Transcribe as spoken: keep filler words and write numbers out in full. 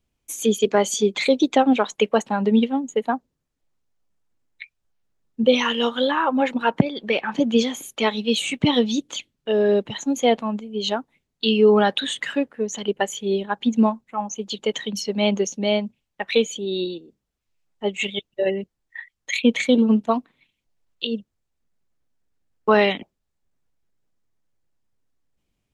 C'est c'est passé très vite, hein. Genre, c'était quoi? C'était en deux mille vingt, c'est ça? Ben alors là, moi je me rappelle, ben en fait déjà c'était arrivé super vite, euh, personne s'y attendait déjà, et on a tous cru que ça allait passer rapidement, genre on s'est dit peut-être une semaine, deux semaines, après c'est ça a duré euh, très très longtemps, et ouais,